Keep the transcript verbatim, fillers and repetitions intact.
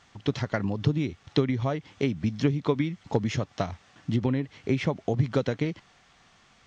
যুক্ত থাকার মধ্য দিয়ে তৈরি হয় এই বিদ্রোহী কবির কবিসত্তা। জীবনের এইসব অভিজ্ঞতাকে